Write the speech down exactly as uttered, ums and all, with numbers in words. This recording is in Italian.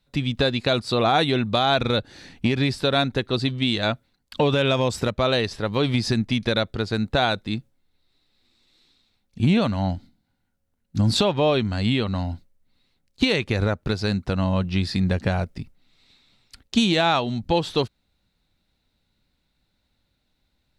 attività di calzolaio, il bar, il ristorante e così via? O della vostra palestra? Voi vi sentite rappresentati? Io no. Non so voi, ma io no. Chi è che rappresentano oggi i sindacati? Chi ha un posto